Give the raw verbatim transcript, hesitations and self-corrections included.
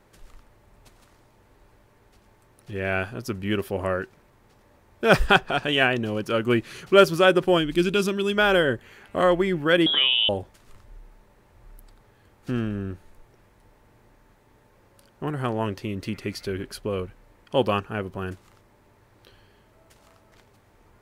Yeah, that's a beautiful heart. Yeah, I know it's ugly, but that's beside the point because it doesn't really matter. Are we ready? Hmm. I wonder how long T N T takes to explode. Hold on, I have a plan.